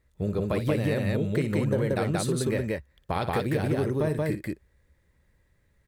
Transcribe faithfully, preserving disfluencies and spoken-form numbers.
உங்க பையனை மூக்கை நோண்ட வேண்டாம்னு சொல்லுங்க. பார்க்கவே அருவருப்பா இருக்கு.